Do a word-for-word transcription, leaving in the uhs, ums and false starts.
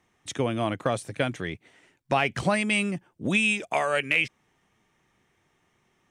going on across the country by claiming we are a nation.